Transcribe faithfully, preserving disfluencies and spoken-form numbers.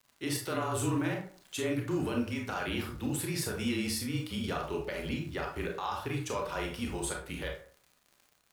اس تناظر میں چینگٹو ون کی تاریخ دوسری صدی عیسوی کی یا تو پہلی یا پھر آخری چوتھائی کی ہو سکتی ہے۔